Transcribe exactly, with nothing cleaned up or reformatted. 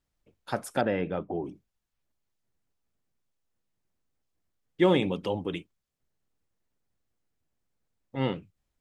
カツカレーがごい。よんいも丼。うん。